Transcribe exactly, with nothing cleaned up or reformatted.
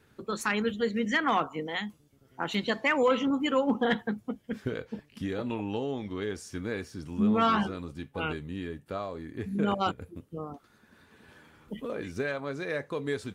Eu estou saindo de dois mil e dezenove, né? A gente até hoje não virou um ano. Que ano longo esse, né? Esses longos nossa. anos de pandemia e tal. E... Nossa, nossa. Pois é, mas é começo